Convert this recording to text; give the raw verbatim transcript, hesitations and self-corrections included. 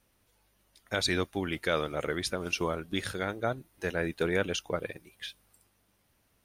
Ha sido publicado en la revista mensual Big Gangan de la editorial Square Enix.